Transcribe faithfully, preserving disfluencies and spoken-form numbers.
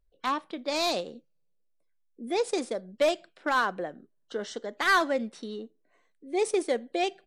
after day. This is a big problem. 这是个大问题。This is a big